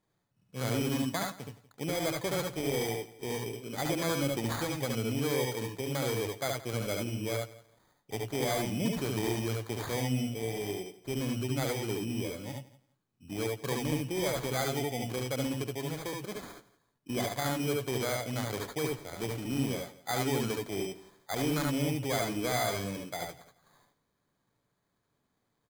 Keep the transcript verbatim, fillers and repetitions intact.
Ha habido un impacto. Una de las cosas que eh, ha llamado mi atención cuando miro el tema de los pactos en la Biblia es que hay muchos de ellos que son eh, tienen una doble vía, ¿no? Dios promete hacer algo concretamente por nosotros y a cambio te da una respuesta decidida, algo en lo que hay una mutualidad en el pacto.